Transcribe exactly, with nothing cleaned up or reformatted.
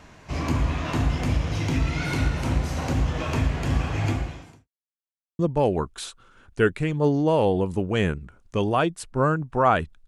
The bulwarks. There came a lull of the wind. The lights burned bright.